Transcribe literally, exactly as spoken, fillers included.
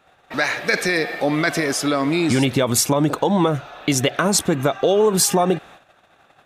Unity of Islamic Ummah is the aspect that all of Islamic